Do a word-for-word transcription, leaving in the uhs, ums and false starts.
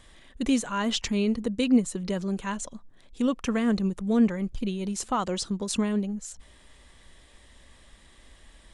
With his eyes trained to the bigness of Devlin Castle, he looked around him with wonder and pity at his father's humble surroundings.